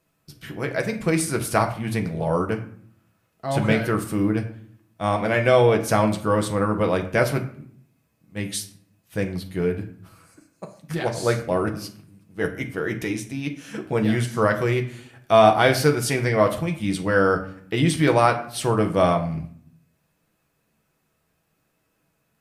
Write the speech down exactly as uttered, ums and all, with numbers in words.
I think places have stopped using lard okay. to make their food. Um, and I know it sounds gross and whatever, but like that's what makes things good. Yes. Like lard is very, very tasty when yes. used correctly. Uh, I've said the same thing about Twinkies, where it used to be a lot sort of um,